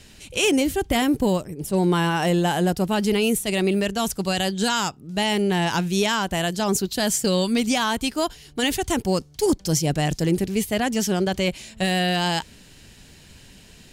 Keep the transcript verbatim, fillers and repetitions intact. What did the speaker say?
E nel frattempo, insomma, la, la tua pagina Instagram, il Merdoscopo, era già ben avviata, era già un successo mediatico, ma nel frattempo tutto si è aperto, le interviste radio sono andate eh,